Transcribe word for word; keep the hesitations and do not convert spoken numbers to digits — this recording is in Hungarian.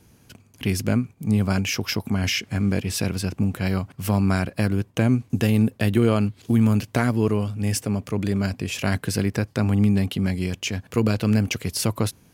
részben. Nyilván sok-sok más ember és szervezet munkája van már előttem, de én egy olyan úgymond távolról néztem a problémát, és ráközelítettem, hogy mindenki megértse. Próbáltam nem csak egy szakaszt